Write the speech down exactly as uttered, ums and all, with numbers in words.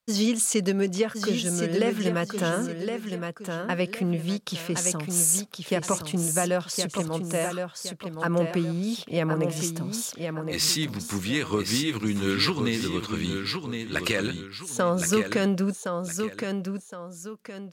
Ville, c'est de me dire que je me lève le matin, lève le matin avec une vie qui fait sens, une vie qui, qui apporte une valeur supplémentaire à mon pays et à mon existence. Et si vous pouviez revivre une journée de votre vie, laquelle ? Sans aucun doute, sans aucun doute, sans aucun doute.